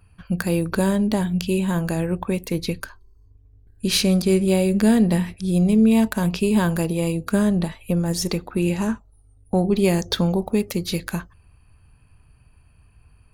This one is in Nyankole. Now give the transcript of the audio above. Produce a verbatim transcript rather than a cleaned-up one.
nka Uganda nk'ihanga ririkwetegyeka. Ishengero rya Uganda riine emyaka nk'ihanga rya Uganda emazire kwiha obu ryatunga okwetegyeka.